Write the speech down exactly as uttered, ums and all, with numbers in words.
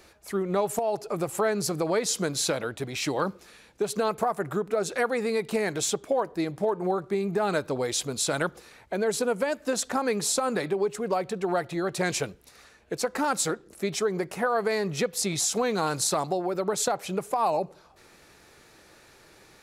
through no fault of the Friends of the Wasteman Center, to be sure. This nonprofit group does everything it can to support the important work being done at the Wasteman Center. And there's an event this coming Sunday to which we'd like to direct your attention. It's a concert featuring the Caravan Gypsy Swing Ensemble with a reception to follow.